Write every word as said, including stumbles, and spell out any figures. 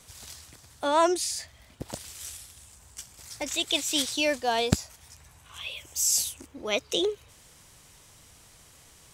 Arms. As you can see here, guys, I am sweating.